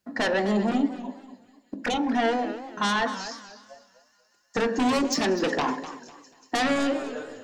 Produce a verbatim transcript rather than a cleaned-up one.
कर रहे हैं। क्रम है आज तृतीय छंद का। अरे